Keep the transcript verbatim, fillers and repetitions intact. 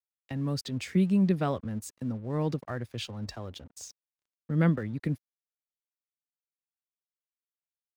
and most intriguing developments in the world of artificial intelligence. Remember, you can